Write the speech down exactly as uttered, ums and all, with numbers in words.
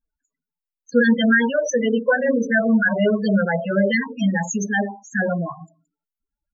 Durante mayo se dedicó a realizar bombardeos de Nueva Georgia en las Islas Salomón.